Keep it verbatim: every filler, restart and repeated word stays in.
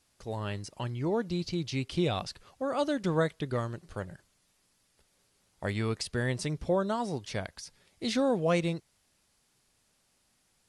lines on your D T G kiosk or other direct-to-garment printer. Are you experiencing poor nozzle checks? Is your white ink